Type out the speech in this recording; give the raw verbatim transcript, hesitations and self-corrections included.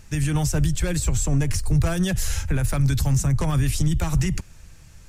Des violences habituelles sur son ex-compagne. La femme de trente-cinq ans avait fini par déposer